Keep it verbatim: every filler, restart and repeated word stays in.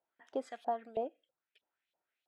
کے سفر میں